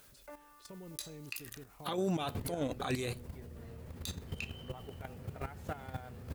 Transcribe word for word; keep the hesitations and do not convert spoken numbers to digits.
Aumaton, aliás. Melakukan kekerasan,